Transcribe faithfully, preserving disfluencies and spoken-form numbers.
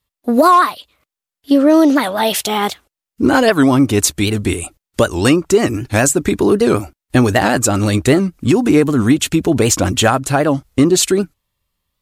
Why? You ruined my life, Dad. Not everyone gets B two B, but LinkedIn has the people who do. And with ads on LinkedIn, you'll be able to reach people based on job title, industry,